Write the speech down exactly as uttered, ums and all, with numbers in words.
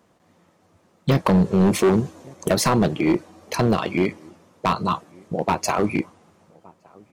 一共五款，有三文魚、吞拿魚、白鰻和八爪魚